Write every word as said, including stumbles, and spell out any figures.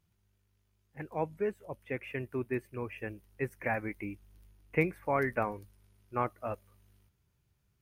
An obvious objection to this notion is gravity: things fall down, not up.